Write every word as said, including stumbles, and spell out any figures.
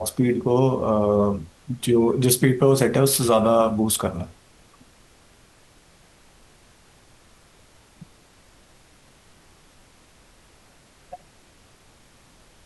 Speed को अ, जो जिस स्पीड पे वो सेट है उससे ज़्यादा बूस्ट करना है।